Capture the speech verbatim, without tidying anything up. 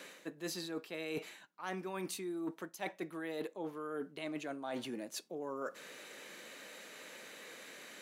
that this is okay. I'm going to protect the grid over damage on my units, or